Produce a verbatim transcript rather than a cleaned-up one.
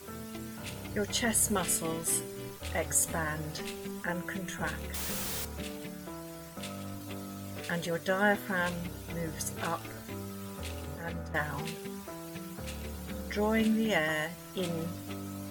Your chest muscles expand and contract, and your diaphragm moves up and down, drawing the air in